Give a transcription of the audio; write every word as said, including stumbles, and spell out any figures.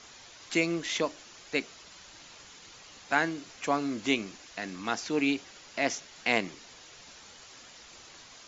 Chng Seok Tin, Tan Chuan Jin, and Masuri S N